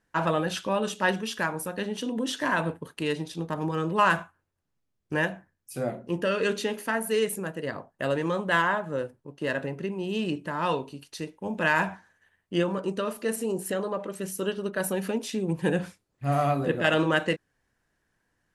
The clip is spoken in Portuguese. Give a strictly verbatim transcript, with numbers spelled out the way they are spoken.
Estava lá na escola, os pais buscavam, só que a gente não buscava, porque a gente não estava morando lá, né? Certo. Então eu tinha que fazer esse material. Ela me mandava o que era para imprimir e tal, o que, que tinha que comprar. E eu, ma- então eu fiquei assim, sendo uma professora de educação infantil, entendeu? Ah, legal. Preparando material.